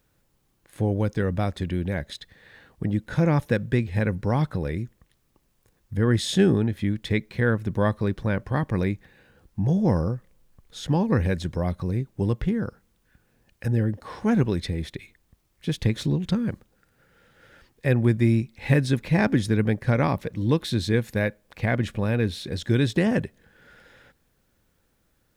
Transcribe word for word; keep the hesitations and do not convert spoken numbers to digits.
for what they're about to do next. When you cut off that big head of broccoli, very soon, if you take care of the broccoli plant properly, more smaller heads of broccoli will appear. And they're incredibly tasty. It just takes a little time. And with the heads of cabbage that have been cut off, it looks as if that cabbage plant is as good as dead.